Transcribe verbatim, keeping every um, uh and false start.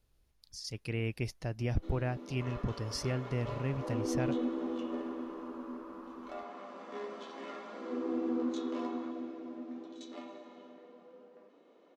Se cree que esta diáspora tiene el potencial de revitalizar